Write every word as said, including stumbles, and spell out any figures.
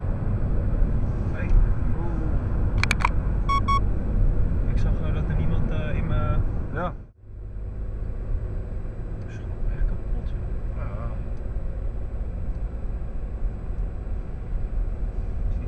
Hey. Ik zag uh, dat er niemand uh, in mijn... Ja. Het is gewoon echt kapot. Ja.